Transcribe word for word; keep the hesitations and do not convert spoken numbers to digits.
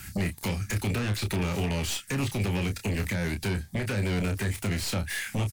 Mikko, että kun tämä jakso tulee ulos, eduskuntavaalit on jo käyty, mitä ei ole enää tehtävissä, mutta